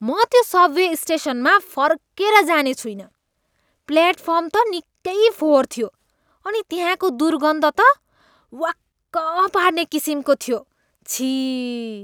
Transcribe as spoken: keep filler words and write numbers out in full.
म त्यो सबवे स्टेसनमा फर्केर जाने छुइनँ। प्लेटफार्म त निकै फोहोर थियो अनि त्यहाँको दुर्गन्ध त वाक्क पार्ने किसिमको थियो, छिः।